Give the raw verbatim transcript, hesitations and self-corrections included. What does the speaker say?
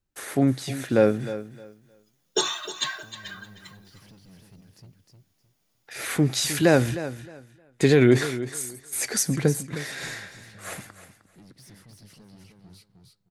Funky Flav. Funky Flav. Déjà le. C'est quoi ce blaze?